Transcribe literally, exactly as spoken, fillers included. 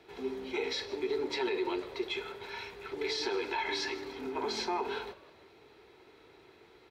Yes, you didn't tell anyone, did you? It would be so embarrassing. Not a soul.